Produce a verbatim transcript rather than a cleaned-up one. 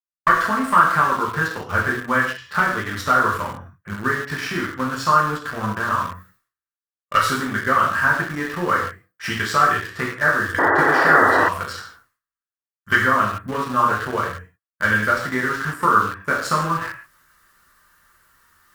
Our twenty-five caliber pistol had been wedged tightly in styrofoam and rigged to shoot when the sign was torn down. Assuming the gun had to be a toy, she decided to take everything to the sheriff's office. The gun was not a toy, and investigators confirmed that someone